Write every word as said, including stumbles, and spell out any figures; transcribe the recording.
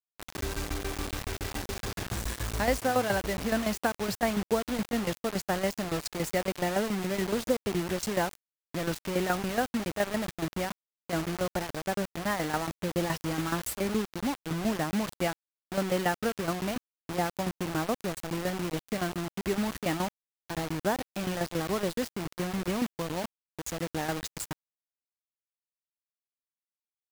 A esta hora la atención está puesta en cuatro incendios forestales en los que se ha declarado el nivel dos de peligrosidad y a los que la unidad militar de emergencia se ha unido para tratar de frenar el avance de las llamas. El último en Mula, Murcia, donde la propia U M E ya ha confirmado que ha salido en dirección al municipio murciano para ayudar en las labores de extinción de un fuego que se ha declarado este sábado.